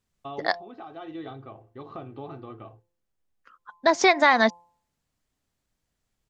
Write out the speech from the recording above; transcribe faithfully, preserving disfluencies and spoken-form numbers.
呃，我从小家里就养狗，有很多很多狗。那现在呢？